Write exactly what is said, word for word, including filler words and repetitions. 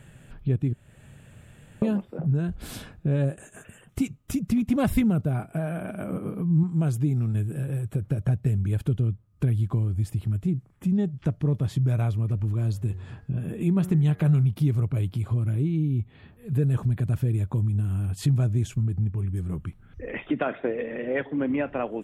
Γιατί ναι, ε, τι, τι, τι, τι μαθήματα ε, μας δίνουν ε, τα, τα, τα τέμπη, αυτό το τραγικό δυστύχημα? Τι, τι είναι τα πρώτα συμπεράσματα που βγάζετε? Ε, είμαστε μια κανονική ευρωπαϊκή χώρα ή δεν έχουμε καταφέρει ακόμη να συμβαδίσουμε με την υπόλοιπη Ευρώπη? Ε, κοιτάξτε, έχουμε μια τραγωδία